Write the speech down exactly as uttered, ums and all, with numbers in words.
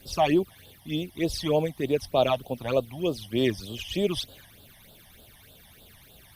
saiu e esse homem teria disparado contra ela duas vezes. Os tiros